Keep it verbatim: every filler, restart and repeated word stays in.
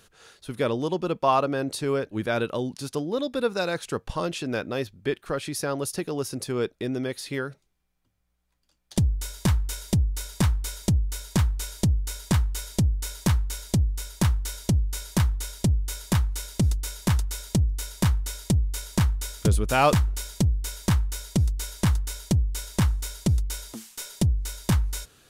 So we've got a little bit of bottom end to it. We've added a, just a little bit of that extra punch and that nice bit crushy sound. Let's take a listen to it in the mix here. Because without